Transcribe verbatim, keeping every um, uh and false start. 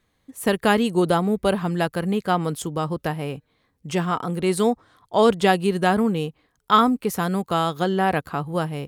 سرکاری گوداموں پر حملہ کرنے کا منصوبہ ہوتا ہے جہاں انگریزوں اور جاگیرداروں نے عام کسانوں کا غلہ رکھا ہوا ہے ۔